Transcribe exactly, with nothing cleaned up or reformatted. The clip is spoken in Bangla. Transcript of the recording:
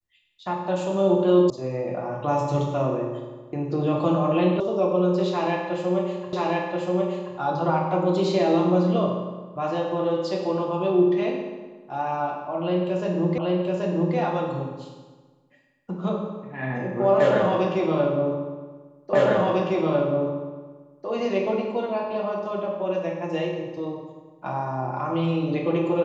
সাতটার সময় উঠে হচ্ছে আহ, ক্লাস ধরতে হবে। কিন্তু যখন অনলাইন ক্লাস হতো তখন হচ্ছে সাড়ে আটটার সময় সাড়ে আটটার সময় আহ, ধরো আটটা পঁচিশে অ্যালার্ম বাজলো, বাজার পরে হচ্ছে কোনোভাবে উঠে আহ অনলাইন ক্লাসে ঢুকে অনলাইন ক্লাসে ঢুকে আবার ঘুম। হ্যাঁ হ্যাঁ, বুঝতে পড়াশোনা পারছি। হবে কিভাবে বল? বুঝতে পড়াশোনা পারছি। হবে কিভাবে বল? তো ওই যে রেকর্ডিং করে রাখলে হয়তো ওটা পরে দেখা যায়, কিন্তু আহ আমি রেকর্ডিং করে